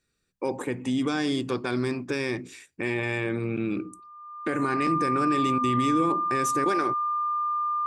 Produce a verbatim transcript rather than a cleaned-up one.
objetiva y totalmente em, permanente, ¿no? En el individuo. Este, bueno,